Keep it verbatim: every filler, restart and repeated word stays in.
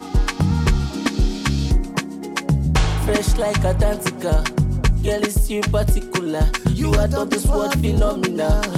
Fresh like Atlantica, girl is you in particular. You are of this world phenomenal.